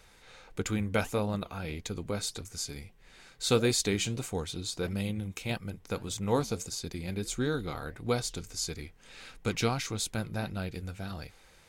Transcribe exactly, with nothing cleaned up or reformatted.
between Bethel and Ai to the west of the city. So they stationed the forces, the main encampment that was north of the city, and its rear guard west of the city. But Joshua spent that night in the valley.